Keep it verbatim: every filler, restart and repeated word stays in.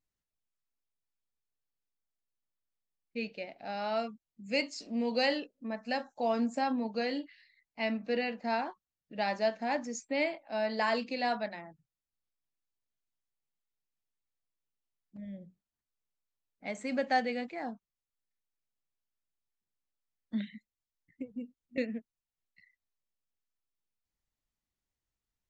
ठीक है। विच मुगल मतलब कौन सा मुगल एम्परर था, राजा था, जिसने अ, लाल किला बनाया था? हम्म। ऐसे ही बता देगा क्या?